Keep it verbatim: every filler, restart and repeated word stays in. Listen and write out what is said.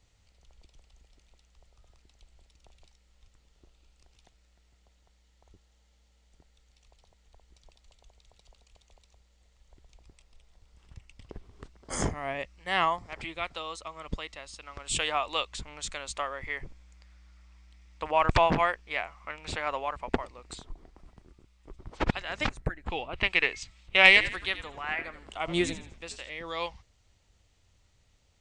Alright, now, after you got those, I'm going to play test it and I'm going to show you how it looks. I'm just going to start right here. The waterfall part? Yeah, I'm going to show you how the waterfall part looks. I, th I think it's pretty cool. I think it is. Yeah, you have to forgive the lag. I'm, I'm using Vista Aero.